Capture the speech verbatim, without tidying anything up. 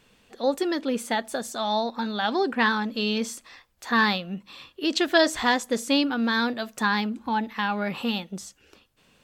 ultimately sets us all on level ground is time. Each of us has the same amount of time on our hands.